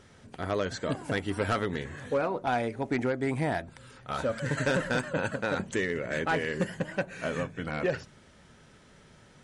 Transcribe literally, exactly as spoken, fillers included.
Uh, hello, Scott. Thank you for having me. Well, I hope you enjoy being had. Uh, so. I do, I do. I, I love being had. Yes.